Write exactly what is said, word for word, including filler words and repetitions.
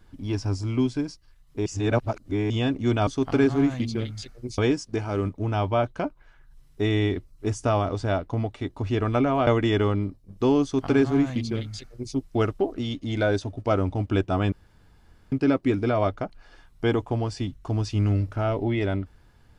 y esas luces eh, se eran y una o tres Ay, no. orificios. Esa vez dejaron una vaca, eh, estaba, o sea, como que cogieron a la vaca, abrieron dos o tres Ay, orificios no. en su cuerpo y, y la desocuparon completamente la piel de la vaca, pero como si, como si nunca hubieran